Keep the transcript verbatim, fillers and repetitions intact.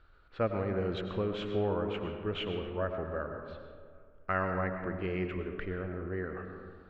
Suddenly those close forests would bristle with rifle barrels. Iron-like brigades would appear in the rear.